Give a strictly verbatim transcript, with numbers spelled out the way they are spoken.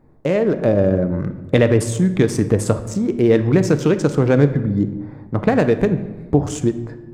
Elle, euh, elle avait su que c'était sorti et elle voulait s'assurer que ça ne soit jamais publié. Donc là, elle avait fait une poursuite